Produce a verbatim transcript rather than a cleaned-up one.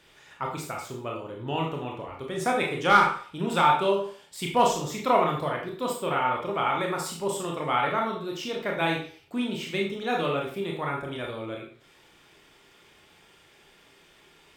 acquistasse un valore molto molto alto. Pensate che già in usato si possono, si trovano ancora, è piuttosto raro trovarle, ma si possono trovare, vanno circa dai quindici ventimila dollari fino ai quarantamila dollari.